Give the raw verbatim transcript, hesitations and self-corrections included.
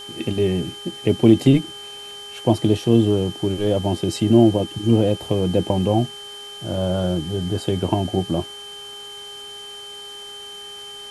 et les, les politiques, je pense que les choses euh, pourraient avancer. Sinon, on va toujours être dépendant euh, de, de ces grands groupes-là.